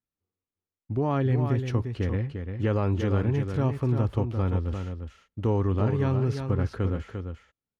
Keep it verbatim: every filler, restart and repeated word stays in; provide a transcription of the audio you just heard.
Bu alemde çok kere yalancıların etrafında toplanılır. Doğrular yalnız bırakılır.